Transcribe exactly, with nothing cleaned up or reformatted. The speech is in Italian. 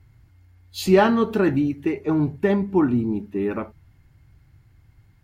Si hanno tre vite e un tempo limite.